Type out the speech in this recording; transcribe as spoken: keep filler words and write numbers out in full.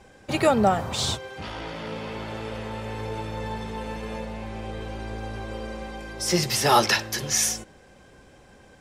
biri göndermiş. Siz bizi aldattınız.